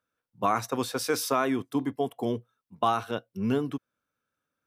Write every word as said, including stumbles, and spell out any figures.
Basta você acessar youtube ponto com barra Nando.